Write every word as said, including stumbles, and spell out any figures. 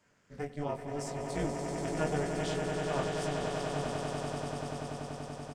Thank you all for listening to another edition of